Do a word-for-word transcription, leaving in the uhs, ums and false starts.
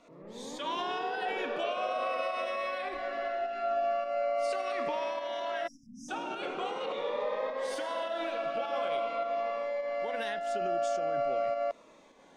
Sorry boy! Sorry boy! Sorry boy! Sorry boy! What an absolute sorry boy.